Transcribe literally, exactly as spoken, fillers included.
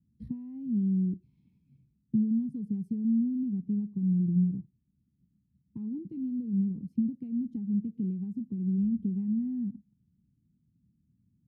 y, y una asociación muy negativa con el dinero. Aún teniendo dinero, siento que hay mucha gente que le va súper bien, que gana